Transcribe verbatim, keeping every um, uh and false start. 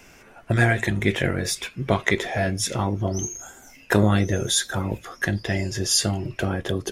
American guitarist Buckethead's album "Kaleidosculp" contains a song titled